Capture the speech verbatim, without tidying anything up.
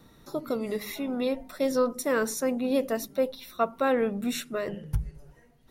Comme une fumée, présentait un singulier aspect qui frappa le bushman.